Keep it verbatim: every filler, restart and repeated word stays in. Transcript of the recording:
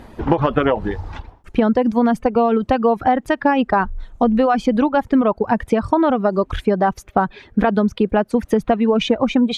bohaterowie. W piątek dwunastego lutego w R C K i K odbyła się druga w tym roku akcja honorowego krwiodawstwa. W radomskiej placówce stawiło się osiemdziesiąt